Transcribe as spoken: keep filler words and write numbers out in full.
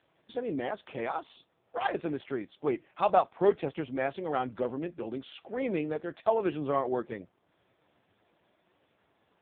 Is any mass chaos? Riots in the streets. Wait, how about protesters massing around government buildings screaming that their televisions aren't working?